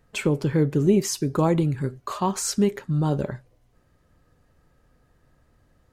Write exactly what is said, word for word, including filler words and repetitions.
central to her beliefs regarding her cosmic mother.